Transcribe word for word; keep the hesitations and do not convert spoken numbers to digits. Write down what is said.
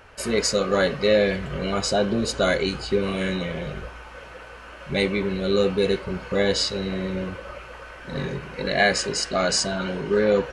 flex up right there, and once I do start EQing and maybe even a little bit of compression, and it'll actually start sounding real